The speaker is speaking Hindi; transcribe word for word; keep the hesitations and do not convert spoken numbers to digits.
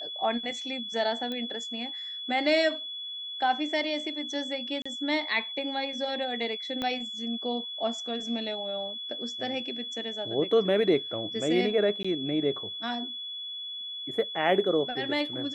ऑनेस्टली जरा सा भी इंटरेस्ट नहीं है। मैंने काफी सारी ऐसी पिक्चर्स देखी है जिसमें एक्टिंग वाइज और डायरेक्शन वाइज जिनको ऑस्कर्स मिले हुए हो, तो उस तरह की पिक्चरें ज्यादा वो तो देखती मैं हूँ। भी देखता हूँ, मैं ये नहीं जैसे कह रहा कि नहीं देखो, हाँ, इसे ऐड करो अपनी पर मैं लिस्ट में। मुझे